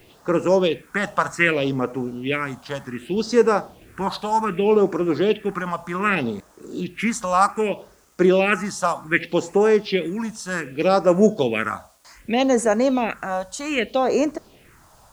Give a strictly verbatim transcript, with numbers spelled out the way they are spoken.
kroz ove pet parcela ima tu ja i četiri susjeda, pošto ove dole u produžetku prema Pilani čisto lako prilazi sa već postojeće ulice grada Vukovara. Mene zanima čiji je to interes